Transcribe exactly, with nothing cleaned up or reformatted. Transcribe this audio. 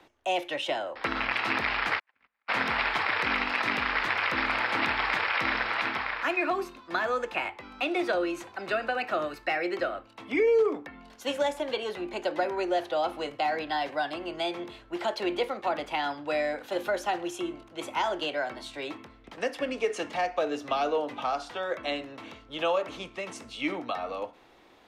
After show. I'm your host, Milo the Cat, and as always, I'm joined by my co-host, Barry the Dog. You! So these last ten videos, we picked up right where we left off with Barry and I running, and then we cut to a different part of town where, for the first time, we see this alligator on the street. And that's when he gets attacked by this Milo imposter, and you know what? He thinks it's you, Milo.